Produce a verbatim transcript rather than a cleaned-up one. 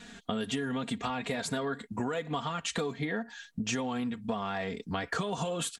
On the Jittery Monkey Podcast Network, Greg Mahochko here, joined by my co-host,